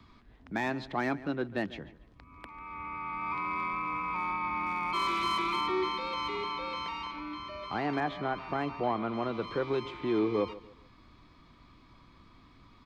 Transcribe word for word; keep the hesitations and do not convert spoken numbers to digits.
Man's triumphant adventure. I am astronaut Frank Borman, one of the privileged few who have